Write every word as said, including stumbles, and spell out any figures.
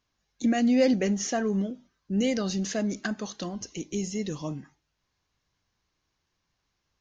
Immanuel ben Salomon naît dans une famille importante et aisée de Rome.